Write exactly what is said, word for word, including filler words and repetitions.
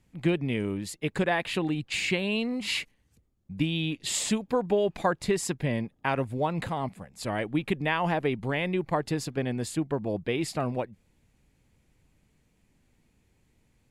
good news. It could actually change the Super Bowl participant out of one conference, all right? We could now have a brand new participant in the Super Bowl based on what